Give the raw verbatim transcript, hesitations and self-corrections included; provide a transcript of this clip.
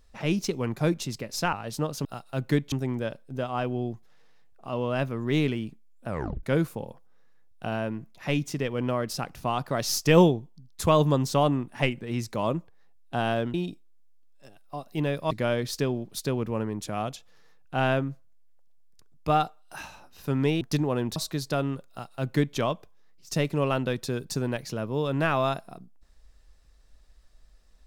hate it when coaches get sat. It's not some, a good something that, that I will I will ever really uh, go for. Um, hated it when Norwich sacked Farke. I still, twelve months on, hate that he's gone. Um, he, uh, you know, on go, still still would want him in charge. Um, but for me, didn't want him to. Oscar's done a, a good job. He's taken Orlando to, to the next level. And now I...